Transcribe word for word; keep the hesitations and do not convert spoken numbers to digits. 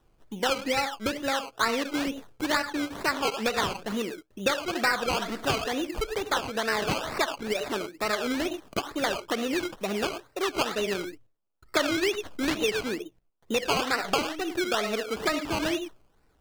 वैद्य विप्लव आयुर्वेद प्राचीन लगायत तहिन डाक्टर बाबुराव भट्टराई पनि छुट्टै पार्टी बनाएर सक्रिय छन्, तर उनले पार्टीलाई कम्युनिस्ट भन्न रुचाउँदैनन्। कम्युनिस्ट लिगेसी नेपालमा वामपन्थी दलहरूको संख्यामै